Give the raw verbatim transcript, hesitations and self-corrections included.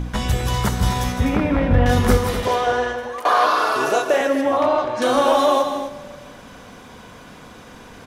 We remember one, 'cause I bet and walked on.